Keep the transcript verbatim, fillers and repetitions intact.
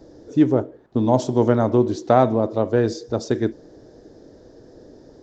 do nosso governador do estado, através da Secretaria